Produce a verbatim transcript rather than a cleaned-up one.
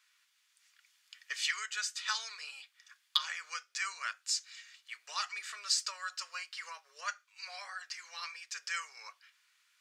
If you would just tell me, I would do it. You bought me from the store to wake you up. What more do you want me to do?